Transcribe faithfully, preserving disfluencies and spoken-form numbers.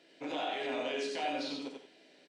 You know, it's kind of something